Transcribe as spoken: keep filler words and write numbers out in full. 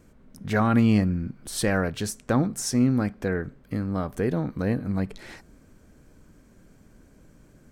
Johnny and Sarah just don't seem like they're in love. They don't, they, and like,